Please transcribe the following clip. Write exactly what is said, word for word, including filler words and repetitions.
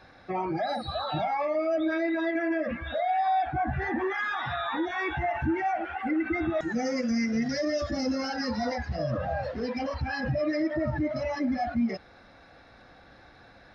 है नहीं नहीं नहीं नहीं नहीं नहीं नहीं नहीं ये पहलवान गलत है, ये गलत है, ऐसे नहीं कुश्ती कराई जाती है।